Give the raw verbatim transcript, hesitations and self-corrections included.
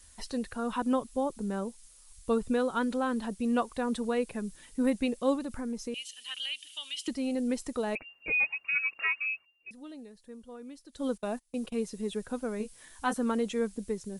West and Co. had not bought the mill. Both mill and land had been knocked down to Wakeham, who had been over the premises and had laid before Mister Dean and Mister Glegg his willingness to employ Mister Tulliver, in case of his recovery, as a manager of the business.